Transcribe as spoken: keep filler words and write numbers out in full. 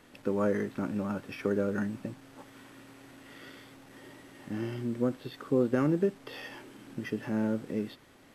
the wire is not allowed to short out or anything. And once this cools down a bit, we should have a